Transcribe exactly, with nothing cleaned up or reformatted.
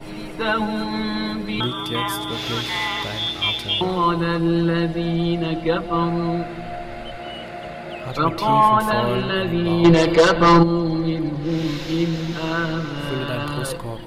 Liegt jetzt wirklich dein Atem. Atme tief und voll in den Bauch. Fülle deinen Brustkorb